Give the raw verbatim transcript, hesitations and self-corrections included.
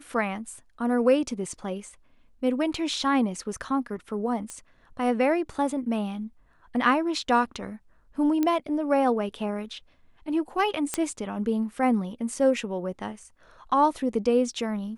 France, on her way to this place, Midwinter's shyness was conquered for once by a very pleasant man, an Irish doctor, whom we met in the railway carriage, and who quite insisted on being friendly and sociable with us all through the day's journey.